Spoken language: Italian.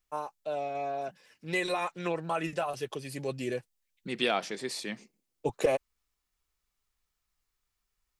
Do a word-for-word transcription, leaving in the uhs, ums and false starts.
uh, nella normalità, se così si può dire. Mi piace, sì sì. Ok.